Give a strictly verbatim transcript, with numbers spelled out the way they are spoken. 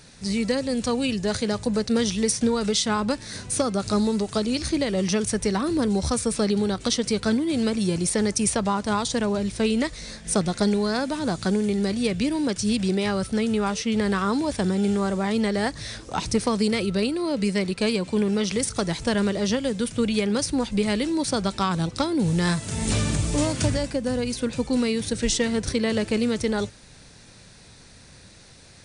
جدال طويل داخل قبة مجلس نواب الشعب صادق منذ قليل خلال الجلسة العامة المخصصة لمناقشة قانون المالية لسنة سبعة عشر وألفين. صادق النواب على قانون المالية برمته ب مئة واثنين وعشرين نعم وثمان وأربعين لا واحتفاظ نائبين، وبذلك يكون المجلس قد احترم الأجل الدستورية المسموح بها للمصادقة على القانون. وقد أكد رئيس الحكومة يوسف الشاهد خلال كلمة